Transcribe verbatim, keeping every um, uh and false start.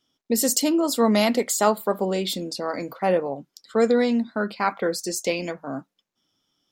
Missus Tingle's romantic self-revelations are incredible, furthering her captor's disdain of her.